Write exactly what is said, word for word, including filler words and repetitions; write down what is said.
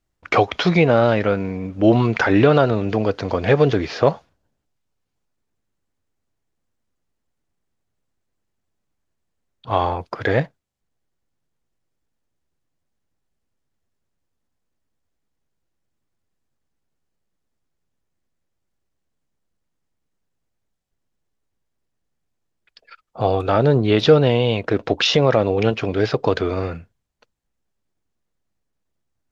격투기나 이런 몸 단련하는 운동 같은 건 해본 적 있어? 아, 그래? 어, 나는 예전에 그 복싱을 한 오 년 정도 했었거든.